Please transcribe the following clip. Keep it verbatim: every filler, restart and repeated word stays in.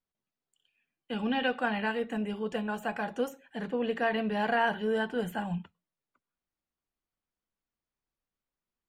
Egunerokoan eragiten diguten gauzak hartuz, errepublikaren beharra argudiatu dezagun.